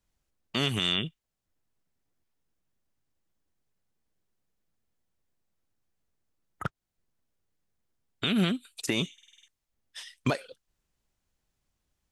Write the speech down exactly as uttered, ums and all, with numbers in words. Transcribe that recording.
Uhum. Uhum. Sim. Mas,